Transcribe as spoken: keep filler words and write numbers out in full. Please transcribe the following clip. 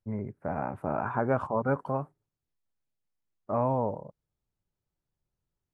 يعني ف... فحاجة خارقة. اه